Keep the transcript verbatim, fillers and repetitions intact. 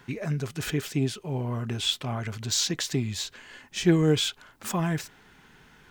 the end of the fifties or the start of the sixties. She was five